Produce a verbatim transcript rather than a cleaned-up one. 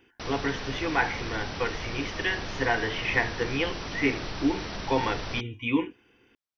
La prestació màxima per sinistre serà de seixanta mil cent un coma vint-i-un